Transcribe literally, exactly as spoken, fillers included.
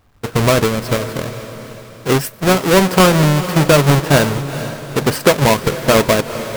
reminding ourselves of, is that one time in two thousand ten that the stock market fell by